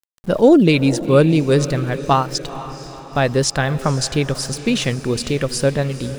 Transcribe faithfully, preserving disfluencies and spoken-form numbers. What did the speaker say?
The old lady's worldly wisdom had passed, by this time, from a state of suspicion to a state of certainty.